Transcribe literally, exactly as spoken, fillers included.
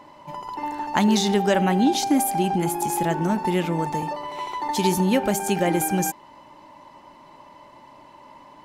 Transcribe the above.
Они жили в гармоничной слитности с родной природой. Через нее постигали смысл